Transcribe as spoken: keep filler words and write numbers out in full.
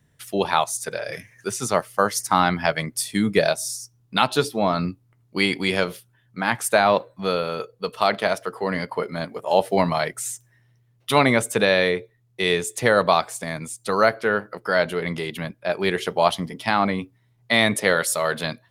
full house today. This is our first time having two guests, not just one. We we have maxed out the the podcast recording equipment with all four mics. Joining us today is Tara Bockstans, Director of Graduate Engagement at Leadership Washington County, and Tara Sargent,